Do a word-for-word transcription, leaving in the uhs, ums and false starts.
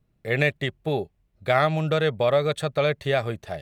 ଏଣେ ଟିପୁ, ଗାଁ ମୁଣ୍ଡରେ ବରଗଛ ତଳେ ଠିଆ ହୋଇଥାଏ ।